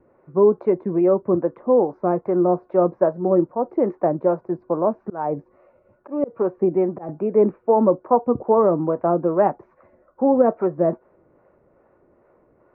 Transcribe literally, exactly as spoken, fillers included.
voted to reopen the toll, citing lost jobs as more important than justice for lost lives through a proceeding that didn't form a proper quorum without the reps who represent